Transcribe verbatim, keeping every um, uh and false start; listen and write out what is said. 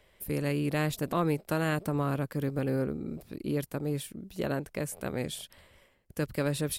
féle írás, tehát amit találtam, arra körülbelül írtam és jelentkeztem, és több-kevesebb